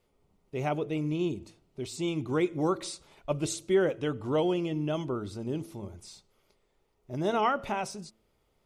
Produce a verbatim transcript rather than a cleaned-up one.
They have what they need. They're seeing great works of the Spirit. They're growing in numbers and influence. And then our passage